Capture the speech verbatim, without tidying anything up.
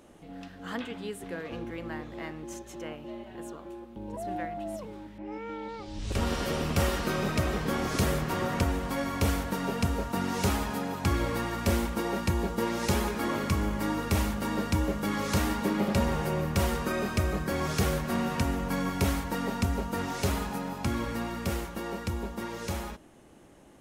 A hundred years ago in Greenland and today as well. It's been very interesting.